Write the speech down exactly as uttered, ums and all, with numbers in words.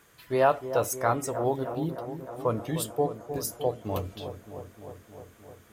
Quert das ganze Ruhrgebiet von Duisburg bis Dortmund.